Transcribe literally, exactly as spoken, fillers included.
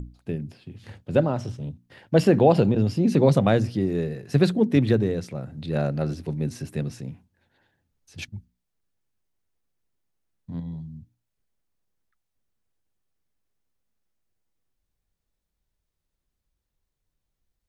Entendi. Mas é massa, assim. Mas você gosta mesmo assim? Você gosta mais do que. Você fez quanto tempo de A D S lá? De análise de desenvolvimento de sistema, assim? Você... chegou- Hum,